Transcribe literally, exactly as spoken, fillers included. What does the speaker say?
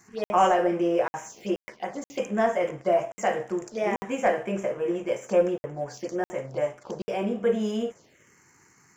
Yes. Or like when they are sick. I think sickness and death. These are the two. Yeah. These are the things that really that scare me the most. Sickness and death. Could be anybody.